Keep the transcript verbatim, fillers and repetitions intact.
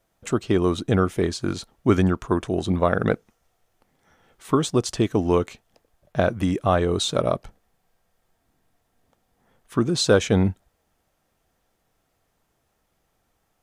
Electric Halos interfaces within your Pro Tools environment. First, let's take a look at the I O setup. For this session,